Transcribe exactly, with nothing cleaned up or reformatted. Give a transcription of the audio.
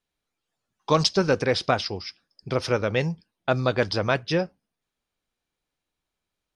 Consta de tres passos: refredament, emmagatzematge.